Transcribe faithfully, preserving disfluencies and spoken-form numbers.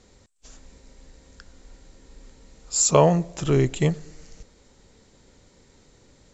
саундтреки